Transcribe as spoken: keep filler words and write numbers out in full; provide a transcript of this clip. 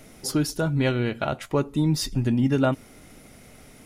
Ausrüster mehrerer Radsportteams in den Niederlanden